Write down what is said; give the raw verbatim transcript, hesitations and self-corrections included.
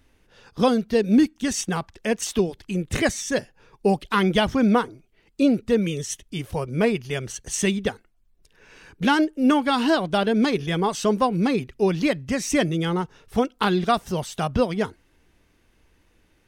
rönte mycket snabbt ett stort intresse och engagemang, inte minst ifrån medlemssidan. Bland några härdade medlemmar som var med och ledde sändningarna från allra första början.